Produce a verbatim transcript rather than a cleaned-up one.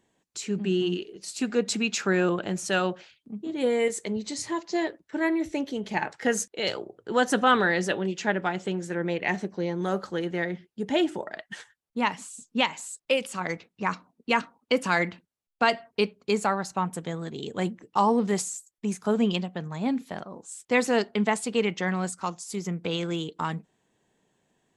to be, mm-hmm. it's too good to be true. And so it is. And you just have to put on your thinking cap, because what's a bummer is that when you try to buy things that are made ethically and locally, there you pay for it. Yes. Yes. It's hard. Yeah. Yeah. It's hard, but it is our responsibility. Like all of this, these clothing end up in landfills. There's an investigative journalist called Susan Bailey on